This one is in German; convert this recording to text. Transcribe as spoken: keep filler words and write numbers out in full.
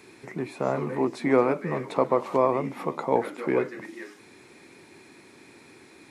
sein, wo Zigaretten und Tabakwaren verkauft werden.